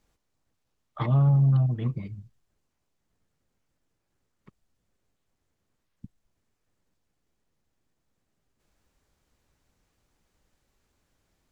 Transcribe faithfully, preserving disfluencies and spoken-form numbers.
哦，明白。